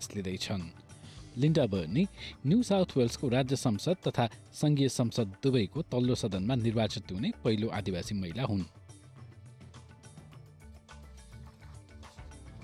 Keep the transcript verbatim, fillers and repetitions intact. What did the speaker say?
लिँदैछन्। Linda बर्नी new south वेल्सको राज्य संसद तथा संघीय संसद दुवैको तल्लो सदनमा निर्वाचित हुने पहिलो आदिवासी महिला हुन्।